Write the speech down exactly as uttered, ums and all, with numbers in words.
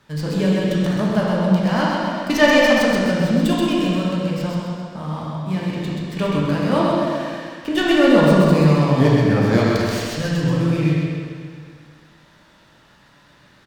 그래서 이야기를 좀 나눴다고 합니다. 그 자리에 참석했던 김종민 의원님께서 어, 이야기를 좀 들어볼까요? 김종민 의원님 어서 오세요. 네, 안녕하세요. 지난주 월요일